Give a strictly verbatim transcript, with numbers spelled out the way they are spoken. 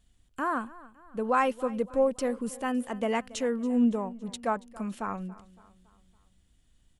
Ah, the wife of the porter who stands at the lecture room door, which got confounded.